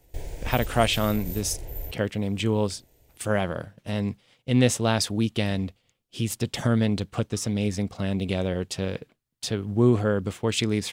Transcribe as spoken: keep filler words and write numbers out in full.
had a crush on this character named Jules forever. And in this last weekend, he's determined to put this amazing plan together to to woo her before she leaves